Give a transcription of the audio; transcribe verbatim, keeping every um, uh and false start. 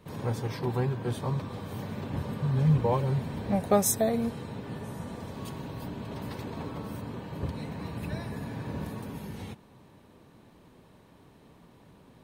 Essa chuva ainda, pessoal. Nem embora, né? Não consegue.